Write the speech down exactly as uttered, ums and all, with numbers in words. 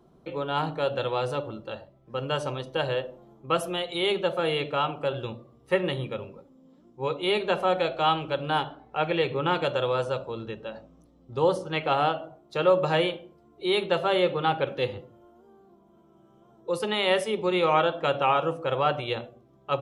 गुनाह का दरवाज़ा खुलता है। बंदा समझता है बस मैं एक दफ़ा ये काम कर लूँ फिर नहीं करूँगा। वो एक दफ़ा का काम करना अगले गुनाह का दरवाज़ा खोल देता है। दोस्त ने कहा चलो भाई एक दफ़ा ये गुनाह करते हैं। उसने ऐसी बुरी औरत का तारुफ करवा दिया। अब